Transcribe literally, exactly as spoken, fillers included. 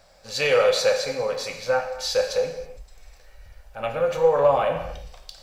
zero setting, or its exact setting, and I'm going to draw a line